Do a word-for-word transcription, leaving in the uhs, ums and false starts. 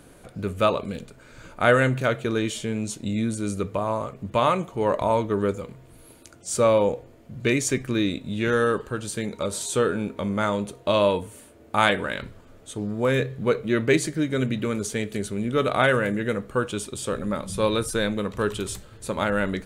development. I RAM calculations uses the Bondcore algorithm. So basically you're purchasing a certain amount of I RAM. So what, what you're basically going to be doing the same thing. So when you go to I RAM, you're going to purchase a certain amount. So let's say I'm going to purchase some I RAM